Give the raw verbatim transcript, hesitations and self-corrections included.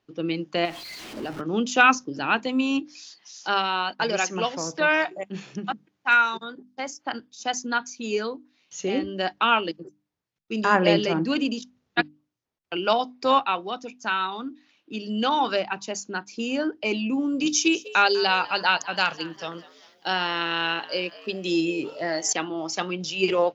assolutamente la pronuncia, scusatemi. Uh, allora, Gloucester, Town, Chestnut, Chestnut Hill sì. and Arlington. Quindi Arlington. Le due di dicembre, l'otto a Watertown, il nove a Chestnut Hill e l'undici alla, ad, ad Arlington. Uh, e quindi uh, siamo, siamo in giro